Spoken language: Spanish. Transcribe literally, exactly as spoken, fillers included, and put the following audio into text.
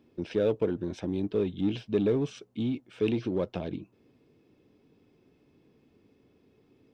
influenciado por el pensamiento de Gilles Deleuze y Félix Guattari.